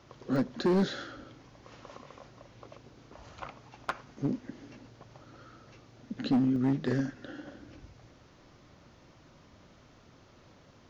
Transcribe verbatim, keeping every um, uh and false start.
like this. Can you read that?